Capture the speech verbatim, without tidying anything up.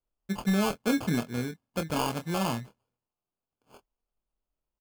more intimately the God of love.